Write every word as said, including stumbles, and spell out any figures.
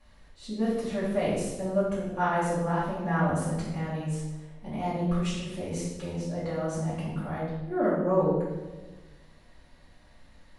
She lifted her face and looked with eyes of laughing malice into Annie's, and Annie pushed her face against Idela's neck and cried, "You're a rogue."